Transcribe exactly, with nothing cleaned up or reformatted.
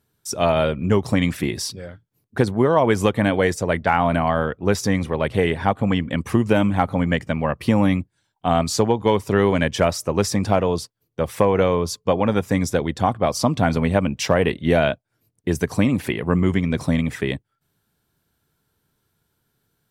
uh, no cleaning fees. Yeah. Because we're always looking at ways to like dial in our listings. We're like, hey, how can we improve them? How can we make them more appealing? Um, so we'll go through and adjust the listing titles, the photos. But one of the things that we talk about sometimes, and we haven't tried it yet, is the cleaning fee, removing the cleaning fee.